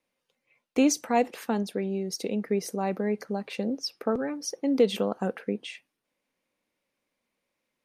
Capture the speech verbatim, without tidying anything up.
These private funds were used to increase library collections, programs, and digital outreach.